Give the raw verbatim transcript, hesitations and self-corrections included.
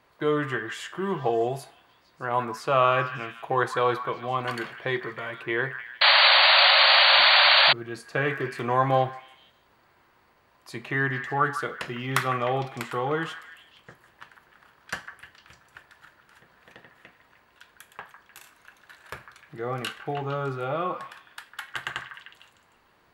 goes your screw holes around the side, and of course I always put one under the paper back here. So we just take, it's a normal security Torx that they use on the old controllers. Go and you pull those out.